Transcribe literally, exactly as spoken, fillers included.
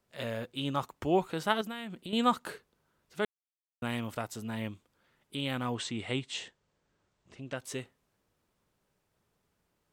uh, Enoch Book. Is that his name? Enoch? It's a very name if that's his name. E N O C H. I think that's it.